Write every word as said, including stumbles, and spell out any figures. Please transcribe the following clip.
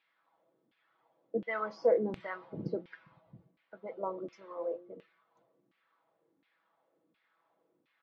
But there were certain of them who took a bit longer to awaken.